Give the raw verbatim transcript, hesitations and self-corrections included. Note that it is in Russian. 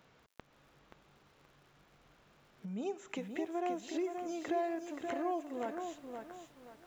в минске в первый раз в жизни играют в roblox